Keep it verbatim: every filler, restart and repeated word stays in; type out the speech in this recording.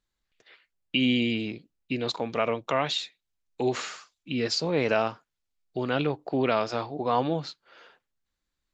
y, y nos compraron Crash. Uf, y eso era una locura. O sea, jugamos